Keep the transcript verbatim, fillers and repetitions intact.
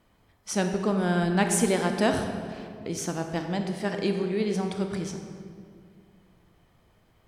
C'est un peu comme un accélérateur et ça va permettre de faire évoluer les entreprises.